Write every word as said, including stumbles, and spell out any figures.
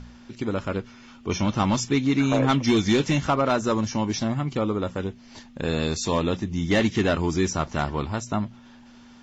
که بالاخره با شما تماس بگیریم، هم جزئیات این خبر از زبان شما بشنویم، هم که حالا بالاخره سوالات دیگری که در حوزه ثبت احوال هستم